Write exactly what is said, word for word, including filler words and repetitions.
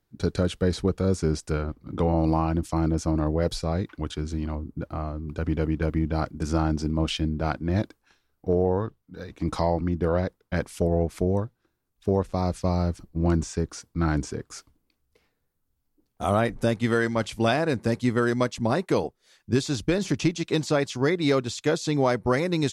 to touch base with us is to go online and find us on our website, which is, you know, um, w w w dot designs in motion dot net, or they can call me direct at four oh four, four five five, one six nine six. All right. Thank you very much, Vlad, and thank you very much, Michael. This has been Strategic Insights Radio, discussing why branding is